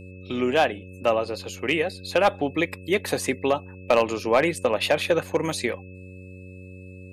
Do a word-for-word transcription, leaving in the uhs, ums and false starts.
L'horari de les assessories serà públic i accessible per als usuaris de la xarxa de formació.